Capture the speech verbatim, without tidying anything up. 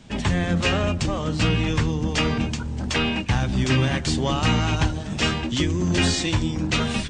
Ever puzzle you? Have you asked why you seem to